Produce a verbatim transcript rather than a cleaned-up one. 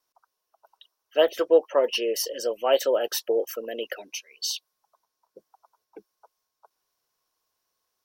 Vegetable produce is a vital export for many countries.